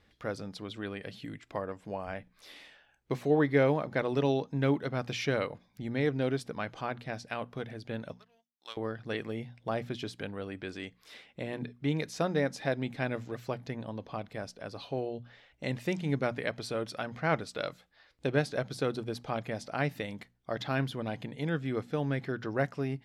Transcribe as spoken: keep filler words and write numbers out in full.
presence was really a huge part of why. Before we go, I've got a little note about the show. You may have noticed that my podcast output has been a little lower lately. Life has just been really busy. And being at Sundance had me kind of reflecting on the podcast as a whole and thinking about the episodes I'm proudest of. The best episodes of this podcast, I think, are times when I can interview a filmmaker directly